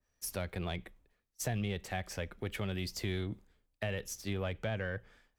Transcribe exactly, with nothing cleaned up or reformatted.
stuck and like send me a text like, which one of these two edits do you like better?